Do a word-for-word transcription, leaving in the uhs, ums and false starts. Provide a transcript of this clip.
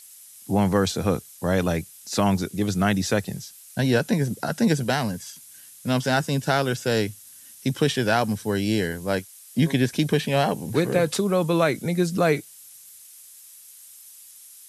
one verse a hook, right? Like songs, give us ninety seconds. Uh, yeah, I think it's I think it's balance. You know what I'm saying? I seen Tyler say he pushed his album for a year. Like, you could just keep pushing your album. With for... that too, though, but like, niggas, like,